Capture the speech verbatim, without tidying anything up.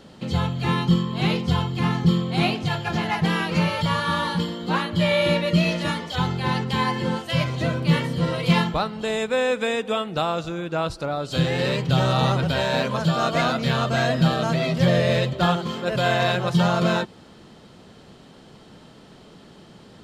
Ciocca, ehi ciocca, ehi ciocca bella daghela, quando vedi Gian ciocca caruse ciocca storia. Quando vedo andare su da strasetta, mi fermo a stare mia bella figetta, mi fermo a stare